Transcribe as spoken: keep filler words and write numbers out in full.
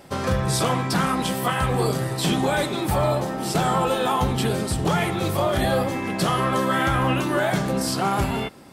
Sometimes you find what you're waiting for is all along, just waiting for you to turn around and reconcile.